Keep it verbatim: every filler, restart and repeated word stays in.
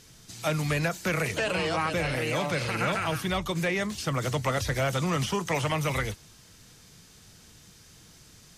anomena perreo. Perreo, va, perreo, perreo. perreo. Al final, com dèiem, sembla que tot plegat s'ha quedat en un ensurt per als amants del reggaeton.